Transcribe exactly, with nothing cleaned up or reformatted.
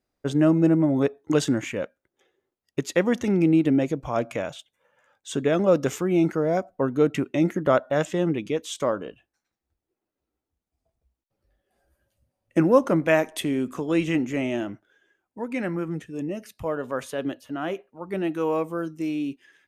There's no minimum li- listenership. It's everything you need to make a podcast. So download the free Anchor app or go to anchor dot f m to get started. And welcome back to Collegiate Jam. We're going to move into the next part of our segment tonight. We're going to go over the